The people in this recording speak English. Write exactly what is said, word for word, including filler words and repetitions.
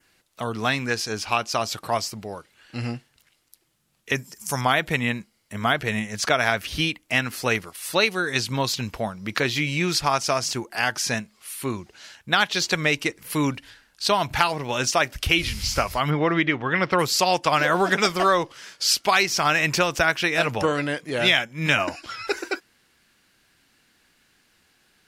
or laying this as hot sauce across the board. Mm-hmm. It, from my opinion, in my opinion, it's got to have heat and flavor. Flavor is most important because you use hot sauce to accent food, not just to make it food so unpalatable. It's like the Cajun stuff. I mean, what do we do? We're going to throw salt on it, or we're going to throw spice on it until it's actually edible. Burn it, yeah. Yeah, no.